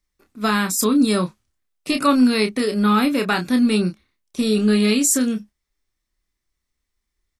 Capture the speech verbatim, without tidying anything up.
và số nhiều. Khi con người tự nói về bản thân mình, thì người ấy xưng